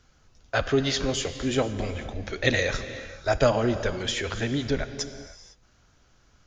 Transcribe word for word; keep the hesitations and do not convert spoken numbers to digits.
Applaudissements sur plusieurs bancs du groupe L R. La parole est à Monsieur Rémi Delatte.